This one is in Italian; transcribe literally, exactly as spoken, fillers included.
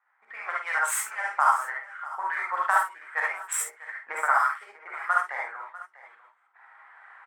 in maniera simile al padre, con due importanti differenze, le brache e il mantello.